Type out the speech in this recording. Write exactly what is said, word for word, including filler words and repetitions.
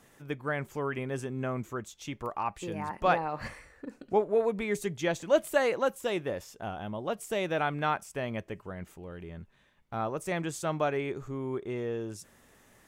The Grand Floridian isn't known for its cheaper options, yeah, but no. what what would be your suggestion? Let's say let's say this, uh, Emma. Let's say that I'm not staying at the Grand Floridian. Uh, let's say I'm just somebody who is